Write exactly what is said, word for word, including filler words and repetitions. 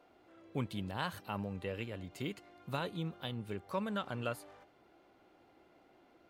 Und die Nachahmung der Realität war ihm ein willkommener Anlass,